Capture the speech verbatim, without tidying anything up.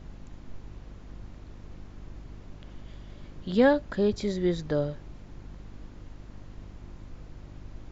я кэти звезда